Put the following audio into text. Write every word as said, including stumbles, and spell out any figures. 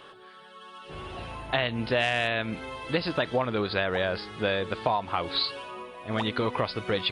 And um, this is like one of those areas, the the farmhouse. And when you go across the bridge,